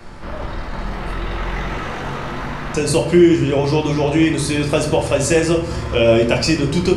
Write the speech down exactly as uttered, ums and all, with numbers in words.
Ça ne sort plus, je veux dire, au jour d'aujourd'hui, une société de transport française euh, est taxée de toute